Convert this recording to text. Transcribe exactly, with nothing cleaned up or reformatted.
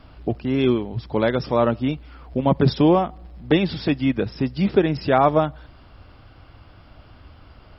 o que os colegas falaram aqui, uma pessoa bem-sucedida se diferenciava